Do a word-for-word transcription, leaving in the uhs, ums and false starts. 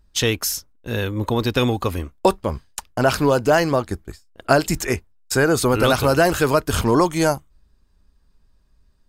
צ'ייקס, מקומות יותר מורכבים. עוד פעם, אנחנו עדיין מרקט פלייס, אל תטעה, בסדר? זאת אומרת, אנחנו עדיין חברת טכנולוגיה,